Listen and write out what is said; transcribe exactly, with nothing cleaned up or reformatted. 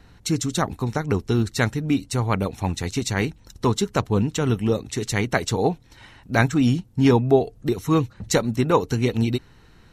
chưa chú trọng công tác đầu tư trang thiết bị cho hoạt động phòng cháy chữa cháy, tổ chức tập huấn cho lực lượng chữa cháy tại chỗ. Đáng chú ý, nhiều bộ, địa phương chậm tiến độ thực hiện nghị định.